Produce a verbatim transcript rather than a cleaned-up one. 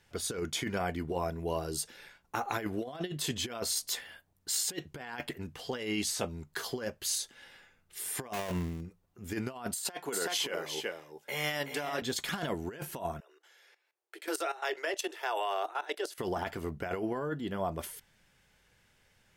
Episode two ninety-one was I, I wanted to just sit back and play some clips from the Non Sequitur show, show and, and uh, just kind of riff on them. Because I, I mentioned how, uh, I guess for lack of a better word, you know, I'm a